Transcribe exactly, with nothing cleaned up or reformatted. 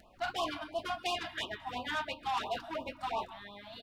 ก็ตอนนี้มันก็ต้องแก้ปัญหาจากภายหน้าไปก่อนแล้วคนไปก่อนไง